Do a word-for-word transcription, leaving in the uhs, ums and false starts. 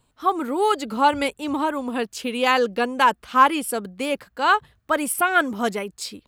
हम रोज घरमे इम्हर उम्हर छिड़िआयल गन्दा थारी सब देखि कऽ परेशान भऽ जाइत छी।